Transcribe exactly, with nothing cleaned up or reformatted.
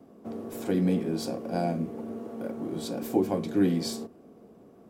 three metres, um, it was uh, forty-five degrees.